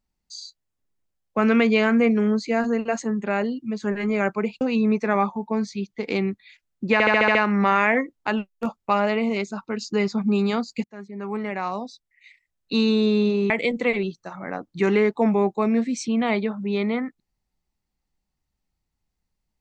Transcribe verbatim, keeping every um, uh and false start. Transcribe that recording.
Cuando me llegan denuncias de la central, me suelen llegar por esto y mi trabajo consiste en ya- llamar a los padres de esas pers- de esos niños que están siendo vulnerados y dar entrevistas, ¿verdad? Yo le convoco en mi oficina, ellos vienen